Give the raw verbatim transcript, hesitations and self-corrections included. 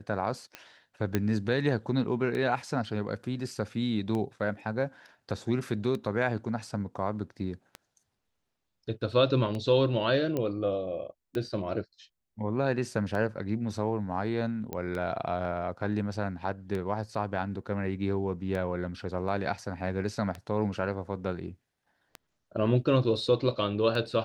العصر. فبالنسبة لي هتكون الأوبر إيه أحسن، عشان يبقى فيه لسه فيه ضوء، فاهم حاجة؟ تصوير في الضوء الطبيعي هيكون أحسن من القاعات بكتير. اتفقت مع مصور معين ولا لسه ما عرفتش؟ والله لسه مش عارف أجيب مصور معين، ولا آه، أكلم مثلا حد واحد صاحبي عنده كاميرا يجي هو بيها، ولا مش هيطلع لي أحسن حاجة. لسه محتار ومش عارف أفضل إيه. انا ممكن اتوسط لك عند واحد